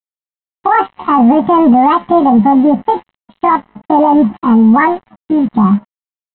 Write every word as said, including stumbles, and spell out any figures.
Post has written, directed and produced six short films and one feature.